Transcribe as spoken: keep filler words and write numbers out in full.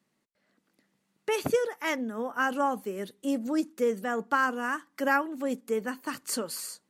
Beth yw'r enw a roddir i fwydydd fel bara, grawnfwydydd a thatws?